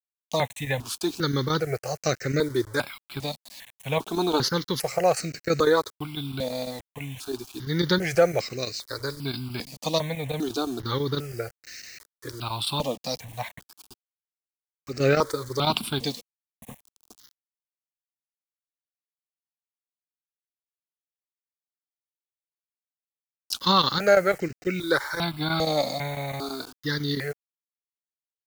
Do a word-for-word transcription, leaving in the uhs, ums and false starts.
قطع كتير يعني الستيك لما بعد ما يتقطع كمان بيتدح كده، فلو كمان غسلته فخلاص انت كده ضيعت كل كل الفايدة فيه، لأن ده مش دم خلاص يعني، ده اللي طلع منه ده مش دم، ده هو ده العصارة بتاعت اللحم، فضيعت فضيعت فايدته. اه انا باكل كل حاجة آه يعني